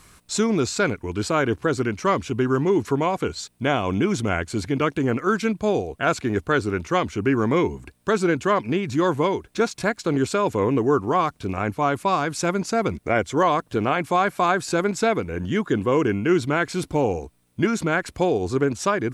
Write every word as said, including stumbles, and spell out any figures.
Soon the Senate will decide if President Trump should be removed from office. Now, Newsmax is conducting an urgent poll asking if President Trump should be removed. President Trump needs your vote. Just text on your cell phone the word ROCK to nine five five seven seven. That's ROCK to nine five five seven seven, and you can vote in Newsmax's poll. Newsmax polls have been cited